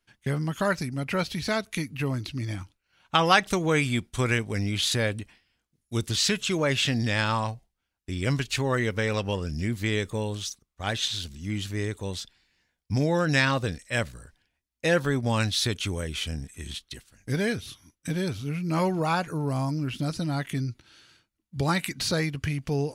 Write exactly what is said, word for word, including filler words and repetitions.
Kevin McCarthy, my trusty sidekick, joins me now. I like the way you put it when you said, with the situation now, the inventory available in new vehicles, the prices of used vehicles, more now than ever, everyone's situation is different. It is. It is. There's no right or wrong. There's nothing I can blanket say to people